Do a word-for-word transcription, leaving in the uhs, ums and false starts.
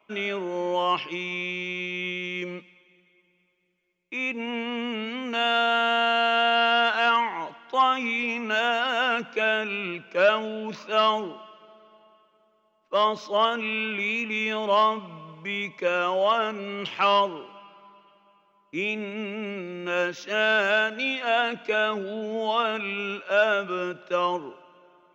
الرحيم إنا أعطيناك الكوثر فصل لربك وانحر إن شانئك هو الأبتر.